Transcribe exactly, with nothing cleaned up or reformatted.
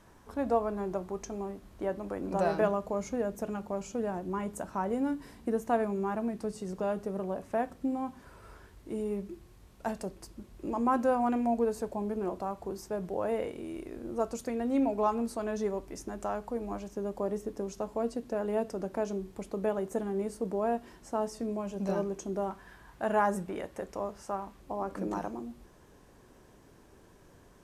Ali dovoljno je da obučemo jednobojno, da je bela košulja, crna košulja, majica, haljina i da stavimo maramu i to će izgledati vrlo efektno. I eto, mada one mogu da se kombinuju tako sve boje i zato što i na njima uglavnom su one živopisne tako i možete da koristite u šta hoćete, ali eto da kažem, pošto bela i crna nisu boje, sasvim možete odlično da razbijete to sa ovakvim maramama.